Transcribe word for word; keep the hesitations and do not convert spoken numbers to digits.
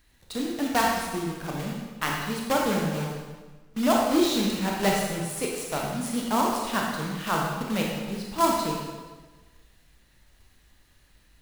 Tom and Battersby were coming, and his brother-in-law. Not wishing to have less than six buns, he asked Hampton how he could make up his party.